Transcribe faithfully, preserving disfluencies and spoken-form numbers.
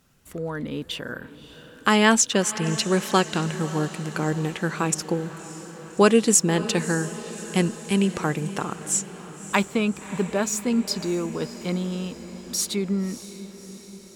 for nature. I asked Justine to reflect on her work in the garden at her high school, what it has meant to her, and any parting thoughts. I think the best thing to do with any student